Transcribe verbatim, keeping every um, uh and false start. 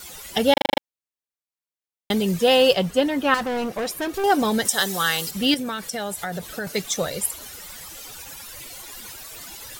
Again, ending day, a dinner gathering, or simply a moment to unwind, these mocktails are the perfect choice.